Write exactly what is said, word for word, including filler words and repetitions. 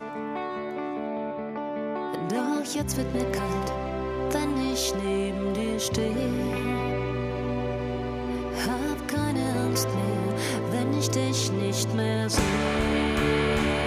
Doch jetzt wird mir kalt, wenn ich neben dir stehe. Hab keine Angst mehr, wenn ich dich nicht mehr sehe.